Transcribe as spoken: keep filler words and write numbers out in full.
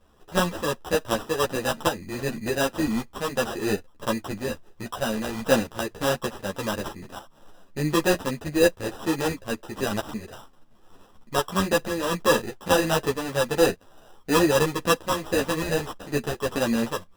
프랑스어체 발표가 돼가서 이를 이해하기 위해서까지 전티드 유타의 의견을 발표할 때까지 말했습니다. 인도대 전티드의 배치는 밝히지 않았습니다. 마크롱 대통령은 또 우크라이나 제공자들을 올 여름부터 프랑스에서 훈련시키게 될 것이라면서